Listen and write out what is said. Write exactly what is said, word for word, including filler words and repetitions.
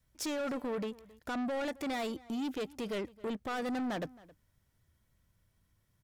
ഉച്ചയോടുകൂടി കമ്പോളത്തിനായി ഈ വ്യക്തികൾ ഉൽപാദനം നടത്തും.